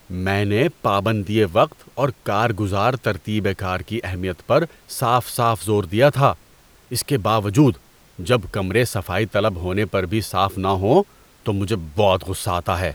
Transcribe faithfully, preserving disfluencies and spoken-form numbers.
میں نے پابندیِ وقت اور کارگزار ترتیب کار کی اہمیت پر صاف صاف زور دیا تھا۔ اس کے باوجود جب کمرے صفائی طلب ہونے پر بھی صاف نہ ہوں تو مجھے بہت غصہ آتا ہے۔